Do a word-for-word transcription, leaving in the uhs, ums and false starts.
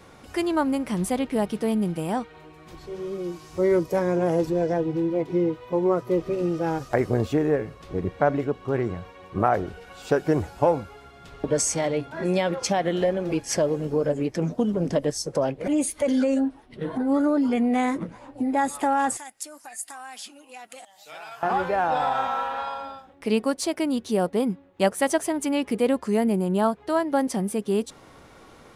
끊임없는 감사를 표하기도 했는데요. 목욕탕 하나 해줘가지고 이렇게 고맙게 드린다. I consider the Republic of Korea my second home. ደስ ያለኝ እኛ ብቻ አይደለንም፣ ቤተሰብም ጎረቤትም ሁሉም ተደስተዋል። ይስጥልኝ ሙሉልና እንዳስተዋሳችሁ አስተዋሽ ያገ 그리고 최근 이 기업은 역사적 상징을 그대로 구현해내며 또 한 번 전 세계에